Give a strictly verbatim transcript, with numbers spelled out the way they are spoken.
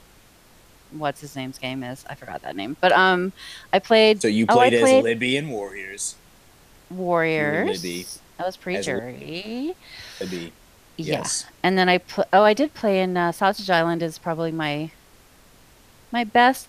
what's his name's game is. I forgot that name. But um, I played. So you played, oh, as played Libby in Warriors. Warriors. Libby. That was pre-jury. Libby. Yes. Yeah. And then I put. Oh, I did play in uh, Sausage Island. Is probably my my best